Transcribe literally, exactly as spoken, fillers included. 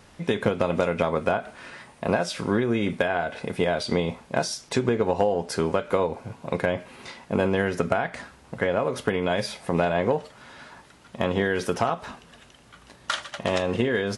They could have done a better job with that. And that's really bad, if you ask me. That's too big of a hole to let go, okay? And then there's the back. Okay, that looks pretty nice from that angle. And here's the top. And here is